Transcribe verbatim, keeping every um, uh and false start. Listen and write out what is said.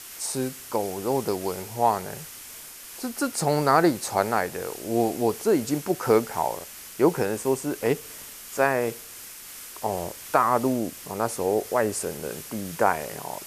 吃狗肉的文化呢？这这从哪里传来的？我我这已经不可考了，有可能说是哎、欸，在哦大陆哦那时候外省人第一代哦